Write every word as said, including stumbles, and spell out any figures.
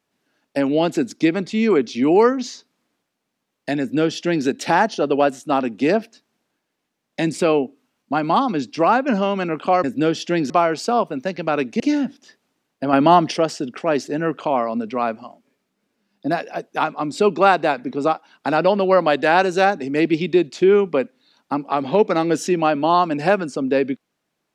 And once it's given to you, it's yours. And there's no strings attached. Otherwise, it's not a gift. And so my mom is driving home in her car with no strings by herself and thinking about a gift. And my mom trusted Christ in her car on the drive home. And I, I, I'm so glad that because I, and I don't know where my dad is at. Maybe he did too, but I'm, I'm hoping I'm going to see my mom in heaven someday. Because